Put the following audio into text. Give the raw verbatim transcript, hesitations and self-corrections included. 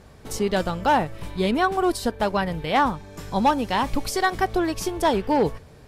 지으려던 걸 예명으로 주셨다고 하는데요. 어머니가 독실한 카톨릭 신자이고